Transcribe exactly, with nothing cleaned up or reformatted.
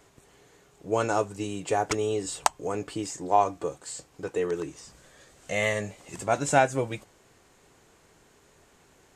one of the Japanese One Piece logbooks that they release. And it's about the size of a week.